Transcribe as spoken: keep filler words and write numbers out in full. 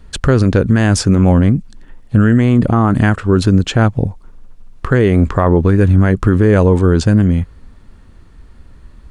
was present at Mass in the morning, and remained on afterwards in the chapel, praying probably that he might prevail over his enemy.